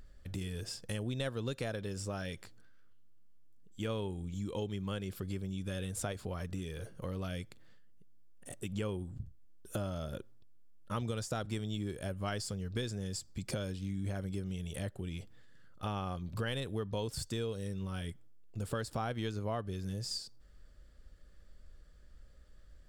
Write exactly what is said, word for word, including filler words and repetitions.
ideas, and we never look at it as like, yo, you owe me money for giving you that insightful idea, or like, yo, uh, I'm going to stop giving you advice on your business because you haven't given me any equity. Um, granted, we're both still in like the first five years of our business.